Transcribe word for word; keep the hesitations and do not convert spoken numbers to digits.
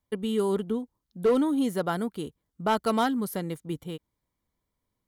عربی و اردو دونوں ہی زبانوں کے باکمال مصنف بھی تھے۔